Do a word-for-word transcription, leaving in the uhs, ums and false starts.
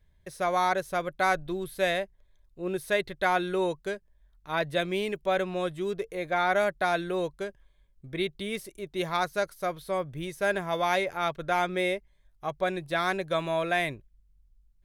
सवार सबटा दू सए उनसठिटा लोक आ जमीन पर मोजुद एगारहटा लोक ब्रिटिश इतिहासक सबसँ भीषण हवाइ आपदामे अपन जान गमओलनि।